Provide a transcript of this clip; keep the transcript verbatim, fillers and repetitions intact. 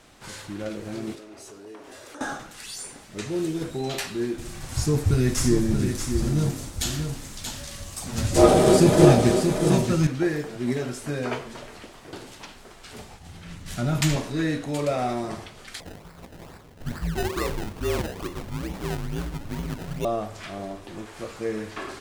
תפילה לרעיון עם ישראל. אז בואו נראה פה בסוף פרק ב'. סוף פרק ב'. סוף פרק ב' בגילת אסתר. אנחנו אחרי כל ה... לא כל כך